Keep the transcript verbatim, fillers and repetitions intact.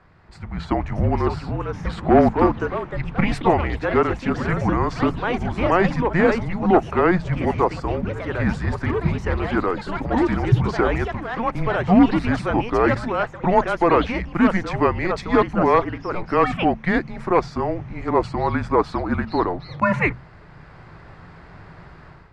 Distribuição de urnas, escolta e principalmente garantir a segurança dos mais de dez mil locais de votação que existem em Minas Gerais. Nós teremos policiamento em todos esses locais, prontos para agir preventivamente e atuar em caso de qualquer infração em relação à legislação eleitoral.